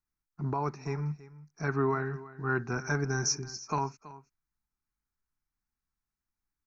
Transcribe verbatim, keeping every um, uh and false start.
About him, everywhere were the evidences of